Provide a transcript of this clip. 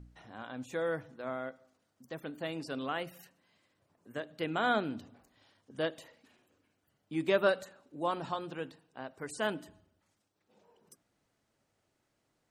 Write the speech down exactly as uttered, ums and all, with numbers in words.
Uh, I'm sure there are different things in life that demand that you give it one hundred percent.